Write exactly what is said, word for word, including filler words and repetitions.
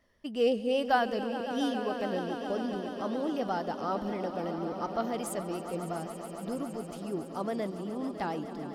ಹೀಗೆ ಹೇಗಾದರೂ ಈ ಯುವಕನನ್ನು ಕೊಂದು ಅಮೂಲ್ಯವಾದ ಆಭರಣಗಳನ್ನು ಅಪಹರಿಸಬೇಕೆಂಬ ದುರ್ಬುದ್ಧಿಯು ಅವನಲ್ಲಿ ಉಂಟಾಯಿತು.